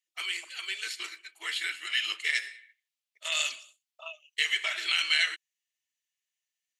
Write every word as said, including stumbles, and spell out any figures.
I mean, I mean, let's look at the question. Let's really look at it. Um, everybody's not married.